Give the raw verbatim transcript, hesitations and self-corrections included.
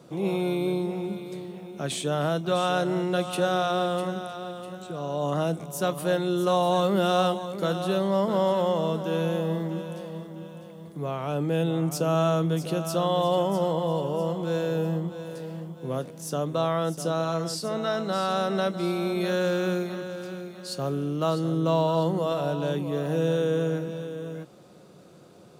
أشهد أنك جاهدت في الله حق جهاده وعملت بكتابه واتبعت سنن نبيه صلى الله عليه